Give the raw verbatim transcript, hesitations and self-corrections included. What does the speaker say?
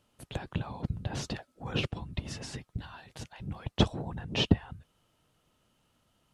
Wissenschaftler glauben, dass der Ursprung dieses Signals ein Neutronenstern ist.